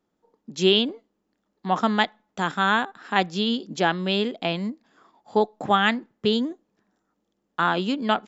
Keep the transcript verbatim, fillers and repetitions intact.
Jane, Mohamed Taha Haji Jamil and Ho Kwon Ping are you not